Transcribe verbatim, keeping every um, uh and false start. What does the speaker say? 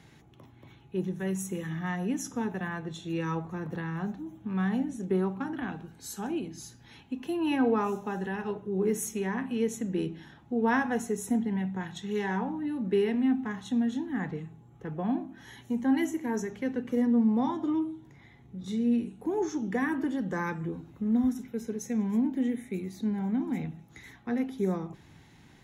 ele vai ser a raiz quadrada de A ao quadrado mais B ao quadrado, só isso. E quem é o A ao quadrado, o, esse A e esse B? O A vai ser sempre a minha parte real e o B é a minha parte imaginária, tá bom? Então, nesse caso aqui, eu tô querendo um módulo de conjugado de W. Nossa, professora, isso é muito difícil. Não, não é. Olha aqui, ó.